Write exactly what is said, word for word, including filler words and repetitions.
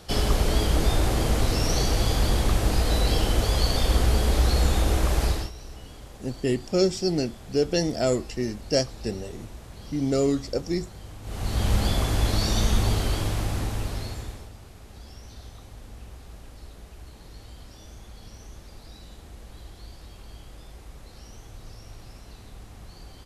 If a person is living out his destiny, he knows every